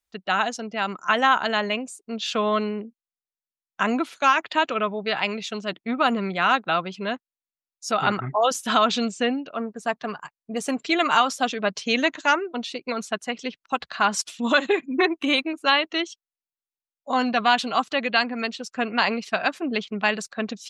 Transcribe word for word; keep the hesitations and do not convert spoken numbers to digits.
da ist und der am aller, allerlängsten schon angefragt hat oder wo wir eigentlich schon seit über einem Jahr, glaube ich, ne, so am Mhm. Austauschen sind und gesagt haben, wir sind viel im Austausch über Telegram und schicken uns tatsächlich Podcast-Folgen gegenseitig. Und da war schon oft der Gedanke, Mensch, das könnten wir eigentlich veröffentlichen, weil das könnte